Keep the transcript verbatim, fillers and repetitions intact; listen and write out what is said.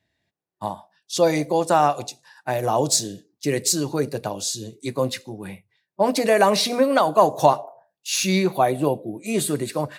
哦，所以古早有哎老子这个智慧的导师，伊讲一句话，讲一个人生命若有够阔，虚怀若谷，意思就是讲